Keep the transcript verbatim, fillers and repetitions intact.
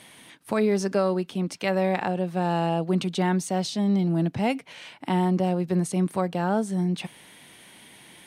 Four years ago, we came together out of a winter jam session in Winnipeg, and uh, we've been the same four gals and. Tra-